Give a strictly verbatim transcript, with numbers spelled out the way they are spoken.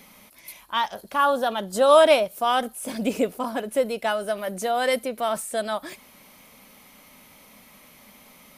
A causa maggiore, forza di forze di causa maggiore ti possono